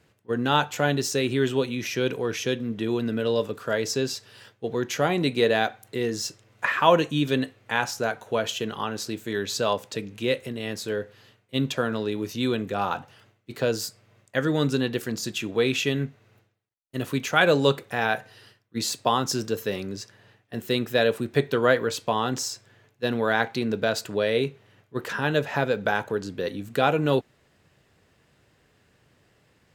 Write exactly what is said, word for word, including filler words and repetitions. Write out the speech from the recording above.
We're not trying to say here's what you should or shouldn't do in the middle of a crisis. What we're trying to get at is how to even ask that question honestly for yourself to get an answer internally with you and God, because everyone's in a different situation. And if we try to look at responses to things and think that if we pick the right response, then we're acting the best way, we're kind of have it backwards a bit. You've got to know